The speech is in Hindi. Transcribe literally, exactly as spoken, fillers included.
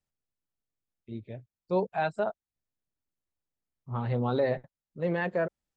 ठीक है, तो ऐसा। हाँ, हिमालय है। नहीं, मैं कह रहा